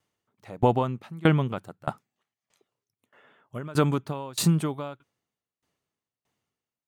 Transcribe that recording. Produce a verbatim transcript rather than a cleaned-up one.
대법원 판결문 같았다. 얼마 전부터 신조가